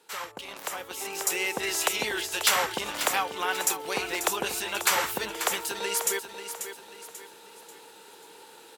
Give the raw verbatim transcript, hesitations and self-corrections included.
Privacy's dead, this here's the chalking, outlining the way they put us in a coffin, mentally, spiritually.